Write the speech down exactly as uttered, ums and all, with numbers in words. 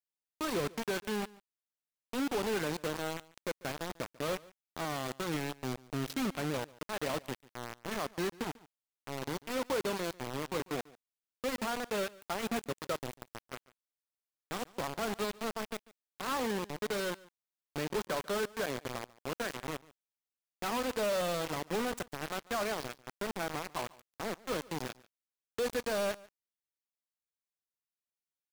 最有趣的是，英国那个人格呢，就感想小哥啊，对于女性朋友不太了解啊，很少接触啊，连约会都没有怎么约会过，所以他那个反应一开始不知道怎么办，然后转换之后就发现，啊，我这个美国小哥居然有个老婆在里面，然后那个老婆呢长得还蛮漂亮的，身材蛮好的，蛮有个性的，所以这个。